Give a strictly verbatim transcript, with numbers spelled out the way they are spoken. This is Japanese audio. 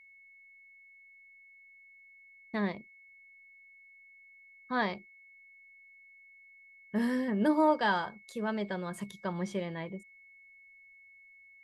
はい。はい。うん、の方が極めたのは先かもしれないです。